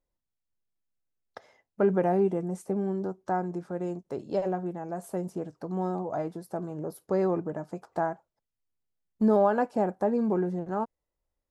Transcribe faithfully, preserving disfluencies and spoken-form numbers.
volver a vivir en este mundo tan diferente y a la final hasta en cierto modo a ellos también los puede volver a afectar. No van a quedar tan involucionados